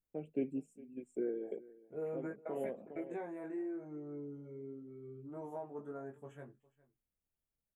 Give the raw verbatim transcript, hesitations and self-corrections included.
Quand je te dis, c'est c'est Euh, ben, en fait, quand, j'aimerais bien y aller euh, novembre de l'année prochaine.